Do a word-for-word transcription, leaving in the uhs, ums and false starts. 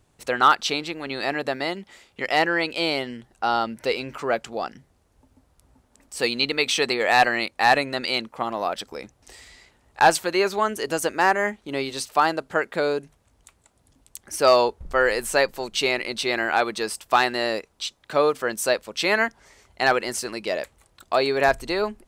If they're not changing when you enter them in, you're entering in um, the incorrect one. So you need to make sure that you're adding, adding them in chronologically. As for these ones, it doesn't matter. You know, you just find the perk code. So for Insightful Chan Enchanter, I would just find the ch code for Insightful Chanter, and I would instantly get it. All you would have to do